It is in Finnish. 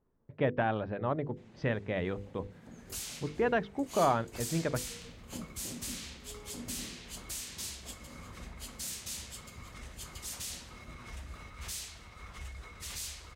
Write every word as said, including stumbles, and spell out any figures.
Tekee tällaisen, ne on niinku selkeä juttu. Mut tietääks kukaan, et minkä takia...